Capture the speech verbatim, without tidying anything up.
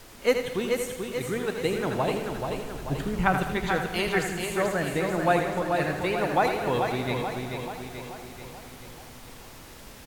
It tweets, it tweets agree with Dana White. Dana White. The tweet has a picture of Anderson Silva and Dana White, and a Dana White quote reading.